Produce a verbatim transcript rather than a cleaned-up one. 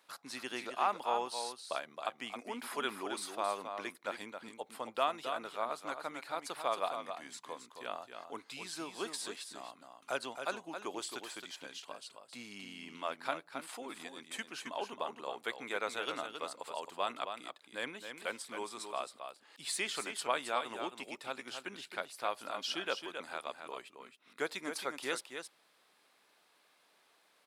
Achten Sie die Regel Arm raus, beim Abbiegen und vor dem Losfahren blickt nach hinten, ob von da nicht ein rasender Kamikaze-Fahrer angedüst kommt. Ja. Und diese Rücksichtnahme, also alle gut gerüstet für die Schnellstraße. Die markanten Folien in typischem Autobahnblau wecken ja das Erinnern, was auf Autobahnen abgeht, nämlich grenzenloses Rasen. Ich sehe schon in zwei Jahren rot digitale Geschwindigkeitstafeln an Schilderbrücken herableuchten. Göttingens Verkehrs...